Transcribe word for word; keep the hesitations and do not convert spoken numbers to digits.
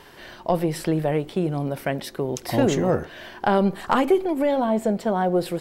obviously very keen on the French school too. Oh, sure. Um, I didn't realise until I was